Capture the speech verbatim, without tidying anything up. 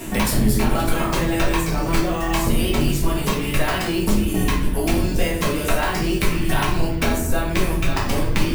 Next music will come. Say this money to be vanity. Own bed for your sanity.